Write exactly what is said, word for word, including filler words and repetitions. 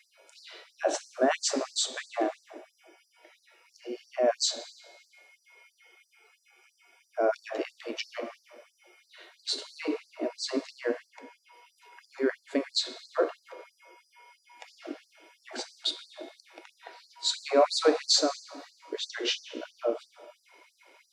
has an excellent spaghetti. He has uh, page Steve and same thing here. Your fingers apart. Excellent spaghetti. So we also hit some restriction of